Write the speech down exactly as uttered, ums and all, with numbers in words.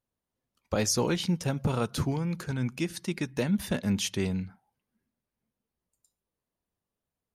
Bei solchen Temperaturen können giftige Dämpfe entstehen.